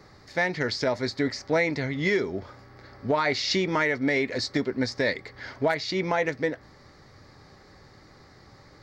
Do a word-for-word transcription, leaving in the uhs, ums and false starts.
defend herself is to explain to you why she might have made a stupid mistake, why she might have been